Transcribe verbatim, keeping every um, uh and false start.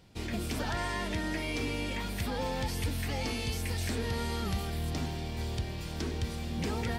Finally, I'm forced to face the truth. No matter